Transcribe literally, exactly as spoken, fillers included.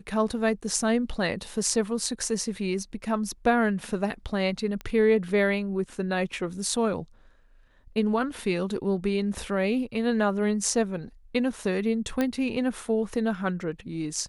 cultivate the same plant for several successive years becomes barren for that plant in a period varying with the nature of the soil. In one field it will be in three, in another in seven, in a third in twenty, in a fourth in a hundred years.